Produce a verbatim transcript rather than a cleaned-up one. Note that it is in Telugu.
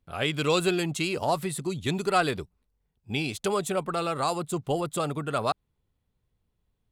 ఐదు రోజుల్నుంచి ఆఫీసుకు ఎందుకు రాలేదు? నీ ఇష్టమొచ్చినప్పుడల్లా రావచ్చు, పోవచ్చు అనుకుంటున్నావా?